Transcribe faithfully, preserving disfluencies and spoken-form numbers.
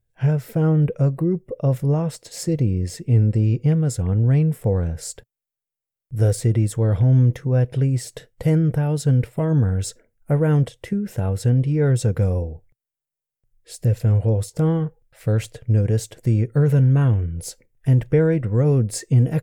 have found a group of lost cities in the Amazon rainforest. The cities were home to at least ten thousand farmers around two thousand years ago. Stéphane Rostand first noticed the earthen mounds and buried roads in